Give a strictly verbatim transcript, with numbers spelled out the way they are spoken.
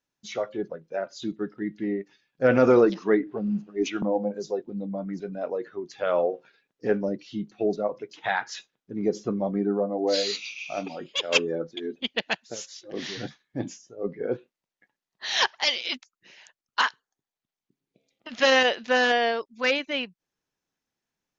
constructed, like that's super creepy. And another like great Brendan Fraser moment is like when the mummy's in that like hotel and like he pulls out the cat and he gets the mummy to run away. I'm like, hell yeah, dude. Yes. That's so good. It's so good. And it's uh, the the way they